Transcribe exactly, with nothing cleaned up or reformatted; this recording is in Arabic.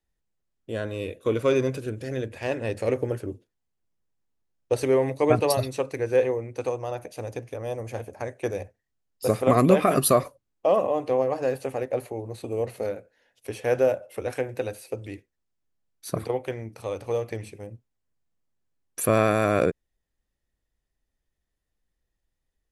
يعني كواليفايد ان انت تمتحن الامتحان هيدفعوا لك هم الفلوس. بس بيبقى مقابل فاهم، صح. طبعا شرط جزائي، وان انت تقعد معانا سنتين كمان ومش عارف ايه حاجات كده يعني. بس في صح، الاول ما وفي عندهم حق الاخر، بصراحة. اه اه انت هو واحد هيصرف عليك ألف ونص دولار في في شهاده في الاخر انت اللي هتستفاد بيها. انت صح. ممكن تاخ- تاخدها وتمشي، فاهم. ف